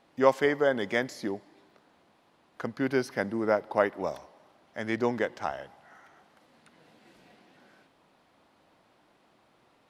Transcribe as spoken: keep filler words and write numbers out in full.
your favor and against you, computers can do that quite well, and they don't get tired.